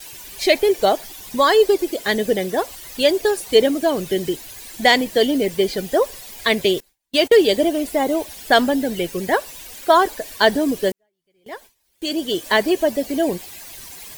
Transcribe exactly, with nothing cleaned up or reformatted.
Shuttle కాక్ వాయుగతికి అనుగుణంగా ఎంతో స్థిరముగా ఉంటుంది. దాని తొలి నిర్దేశంతో అంటే ఎటు ఎగరవేశారో సంబంధం లేకుండా కార్క్ అధోముఖంగా ఎగిరేలా తిరిగి అదే పద్ధతిలో ఉంటుంది.